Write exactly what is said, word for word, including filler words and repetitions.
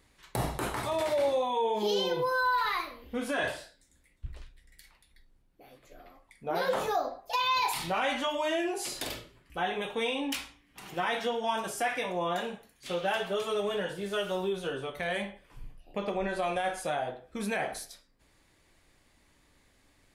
Oh! He won! Who's this? Nigel. Nigel? Nigel! Yes! Nigel wins? Lightning McQueen? Nigel won the second one. So that those are the winners. These are the losers, okay? Put the winners on that side. Who's next?